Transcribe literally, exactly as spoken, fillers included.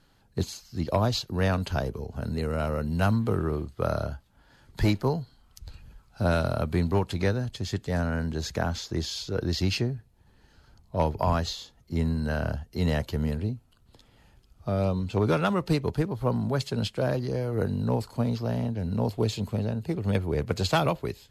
It's the ICE Roundtable, and there are a number of uh, people uh, have been brought together to sit down and discuss this uh, this issue of ICE in uh, in our community. Um, so we've got a number of people, people from Western Australia and North Queensland and North Western Queensland, people from everywhere. But to start off with,